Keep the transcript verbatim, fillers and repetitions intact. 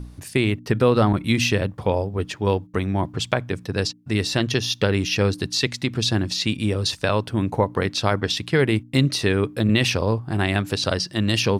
feed. To build on what you shared, Paul, which will bring more perspective to this, the Accenture study shows that sixty percent of C E Os fail to incorporate cybersecurity into initial, and I emphasize initial,